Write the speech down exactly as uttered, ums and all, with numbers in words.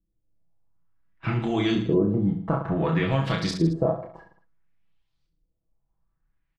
Han går ju inte att lita på, det har faktiskt du sagt.